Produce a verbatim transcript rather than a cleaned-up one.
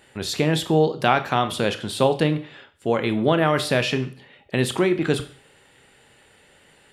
Go to scanner school dot com slash consulting for a one-hour session. And it's great because